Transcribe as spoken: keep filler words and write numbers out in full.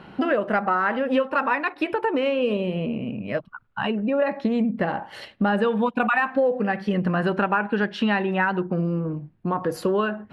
Eu trabalho, e eu trabalho na quinta também. Eu trabalho na quinta. Mas eu vou trabalhar pouco na quinta, mas eu trabalho porque eu já tinha alinhado com uma pessoa.